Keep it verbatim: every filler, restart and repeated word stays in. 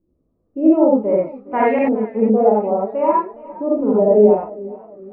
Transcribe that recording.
Hiru urtez tailerrez gindola goazea, turno berria.